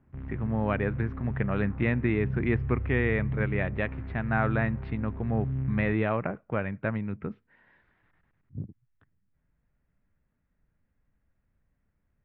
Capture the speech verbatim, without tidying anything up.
Sí, como varias veces como que no lo entiende y eso, y es porque en realidad Jackie Chan habla en chino como media hora, cuarenta minutos.